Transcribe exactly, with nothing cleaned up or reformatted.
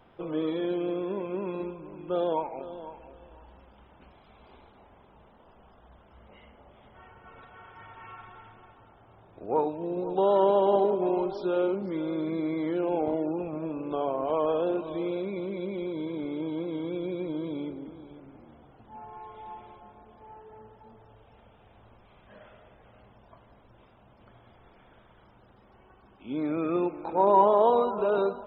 والله سميع عليم. إذ قالت